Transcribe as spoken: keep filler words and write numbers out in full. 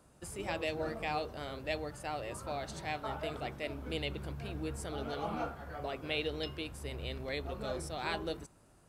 To see how that work out, um, that works out as far as traveling, things like that, and being able to compete with some of the women who like made Olympics and, and were able to go. So I'd love to